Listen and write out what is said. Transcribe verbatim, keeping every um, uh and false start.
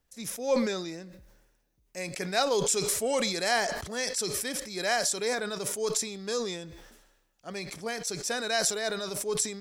sixty-four million dollars, and Canelo took forty of that. Plant took fifty of that, so they had another fourteen million dollars. I mean, Plant took ten of that, so they had another fourteen